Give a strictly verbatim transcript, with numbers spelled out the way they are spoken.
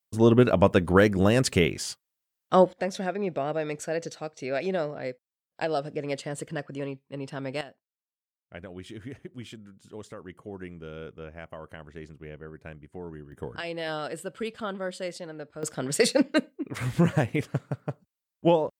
a little bit about the Greg Lance case. Oh, thanks for having me, Bob. I'm excited to talk to you. You know, I, I love getting a chance to connect with you any anytime I get. I know we should we should start recording the, the half hour conversations we have every time before we record. I know. It's the pre-conversation and the post-conversation. Right. Well,